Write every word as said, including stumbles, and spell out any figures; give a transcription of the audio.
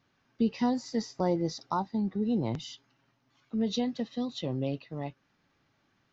Because this light is often greenish, a magenta filter may correct.